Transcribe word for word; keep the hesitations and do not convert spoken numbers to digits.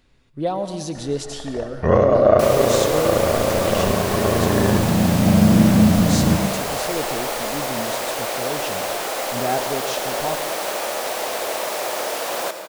Realities exist here. Uh, to facilitate the eagerness of speculation, and that which hypothesis.